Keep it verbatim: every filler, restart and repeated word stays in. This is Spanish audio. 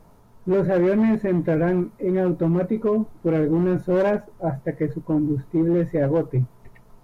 Los aviones entrarán en automático por algunas horas hasta que su combustible se agote.